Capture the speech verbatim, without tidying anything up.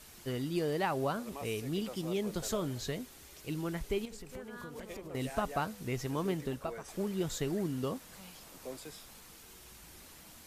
del lío del agua, eh, mil quinientos once, el monasterio se pone en contacto con el Papa de ese momento, el Papa Julio segundo. Entonces,